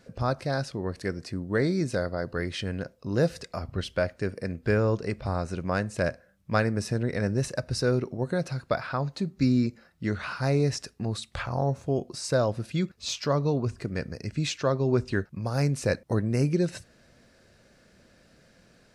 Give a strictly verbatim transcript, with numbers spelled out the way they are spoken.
A podcast will work together to raise our vibration, lift our perspective, and build a positive mindset. My name is Henry, and in this episode, we're going to talk about how to be your highest, most powerful self. If you struggle with commitment, if you struggle with your mindset or negative